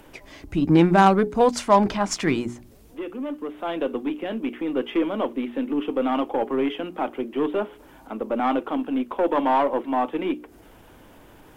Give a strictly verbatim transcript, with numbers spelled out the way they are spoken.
Pete Nimval reports from Castries. The agreement was signed at the weekend between the chairman of the Saint Lucia Banana Corporation, Patrick Joseph, and the banana company Cobamar of Martinique.